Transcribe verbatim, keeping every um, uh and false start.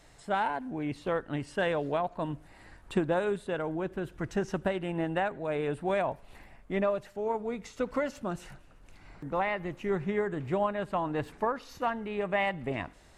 side, we certainly say a welcome to those that are with us participating in that way as well. You know, it's four weeks to Christmas. Glad that you're here to join us on this first Sunday of Advent.